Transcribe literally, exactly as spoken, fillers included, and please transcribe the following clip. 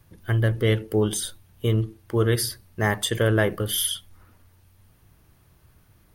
under bare poles, in puris naturalibus.